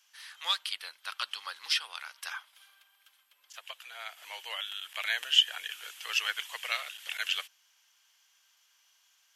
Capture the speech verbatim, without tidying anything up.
مؤكدا تقدم المشاورات. طبقنا موضوع البرنامج، يعني التوجهات الكبرى البرنامج